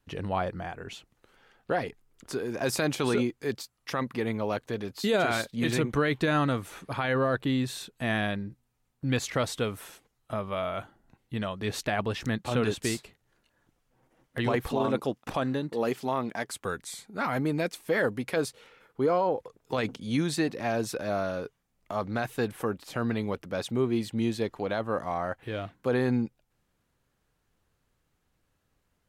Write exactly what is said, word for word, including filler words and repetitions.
and why it matters. Right. So essentially, so, it's Trump getting elected. It's yeah, just using... it's a breakdown of hierarchies and mistrust of of uh, you know, the establishment, pundits. So to speak. Are you lifelong, a political pundit? Lifelong experts. No, I mean that's fair because we all like use it as a a method for determining what the best movies, music, whatever are. Yeah. But in